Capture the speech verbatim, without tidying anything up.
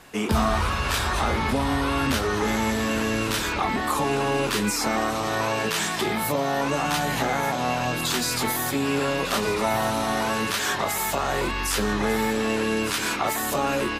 I wanna live, I'm cold inside. Give all I have just to feel alive. I fight to live, I fight